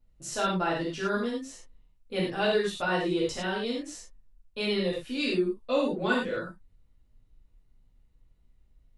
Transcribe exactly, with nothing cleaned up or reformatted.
some by the Germans, in others by the Italians, and in a few, oh wonder,